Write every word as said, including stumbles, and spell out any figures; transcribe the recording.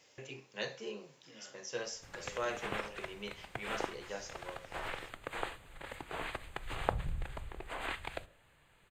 nothing expenses. That's why you know how to limit. We must be adjust a lot.